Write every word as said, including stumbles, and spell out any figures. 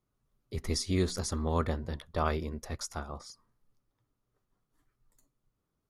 It is used as a mordant and dye in textiles.